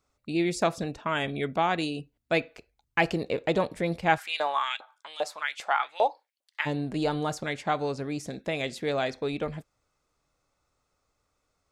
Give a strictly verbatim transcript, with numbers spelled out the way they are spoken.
You give yourself some time. Your body, like I can, I don't drink caffeine a lot unless when I travel. And the unless when I travel is a recent thing. I just realized, well, you don't have